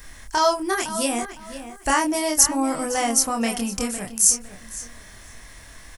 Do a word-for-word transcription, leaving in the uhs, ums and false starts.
Oh, not oh, yet. Not yet. Five minutes Five more minutes or less won't make any difference.